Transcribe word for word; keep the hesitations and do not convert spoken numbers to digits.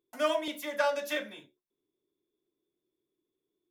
No meteor down the chimney!